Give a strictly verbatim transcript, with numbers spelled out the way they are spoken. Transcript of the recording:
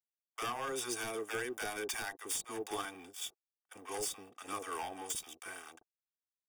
Powers has had a very bad attack of snow blindness, and Wilson another almost as bad.